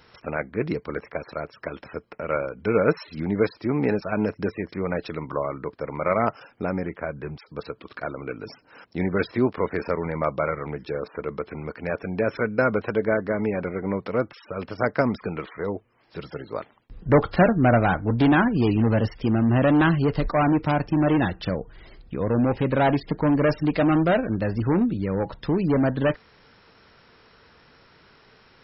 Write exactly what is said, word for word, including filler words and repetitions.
ተስተናገድ የፖለቲካ ስርዓት እስካልተፈጠረ ድረስ ዩኒቨርሲቲውም የነጻነት ደሴት ሊሆን አይችልም ብለዋል ዶክተር መረራ ለአሜሪካ ድምጽ በሰጡት ቃለ ምልልስ። ዩኒቨርሲቲው ፕሮፌሰሩን የማባረር እርምጃ የወሰደበትን ምክንያት እንዲያስረዳ በተደጋጋሚ ያደረግነው ጥረት አልተሳካም። እስክንድር ፍሬው ዝርዝር ይዟል። ዶክተር መረራ ጉዲና የዩኒቨርሲቲ መምህርና የተቃዋሚ ፓርቲ መሪ ናቸው። የኦሮሞ ፌዴራሊስት ኮንግረስ ሊቀመንበር እንደዚሁም የወቅቱ የመድረክ